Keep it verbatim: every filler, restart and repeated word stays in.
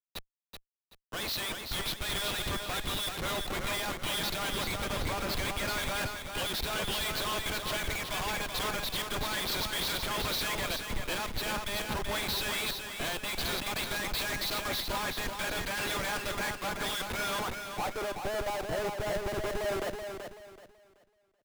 Racing, good speed early from Buckaloo Pearl, quickly out Bluestone, looking for the front, is going to get over. Bluestone leads on, bit of trapping in behind it, two and it's skipped away. Suspicious Gold a second, then Uptown Man from We See, and next is Moneybag Jack, Summer Sprite, then Better Value, and out the back Buckaloo Pearl. I could have third by Bluestone, but a good lead.